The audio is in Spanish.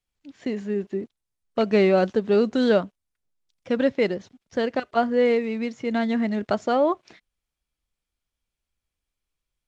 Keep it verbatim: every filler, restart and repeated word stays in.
Sí, sí, sí. Ok, va, te pregunto yo. ¿Qué prefieres? ¿Ser capaz de vivir cien años en el pasado